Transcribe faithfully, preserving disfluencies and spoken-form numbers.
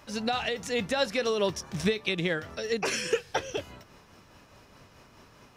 It's not, it's, it does get a little thick in here. It's,